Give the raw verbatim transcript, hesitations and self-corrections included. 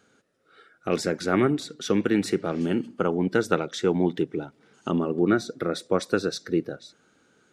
Els exàmens són principalment preguntes d'elecció múltiple, amb algunes respostes escrites.